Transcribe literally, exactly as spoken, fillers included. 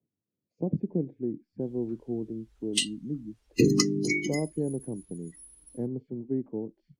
Subsequently, several recordings were leased to the Star Piano Company, Emerson Records,